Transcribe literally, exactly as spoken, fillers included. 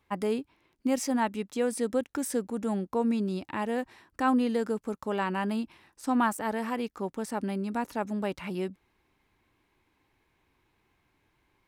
आदै, नेर्सोना बिब्दियाव जोबोद गोसो गुदुं गमिनि आरो गावनि लोगोफोरखौ लानानै समाज आरो हारिखौ फोसाबनायनि बाथ्रा बुंबाय थायो.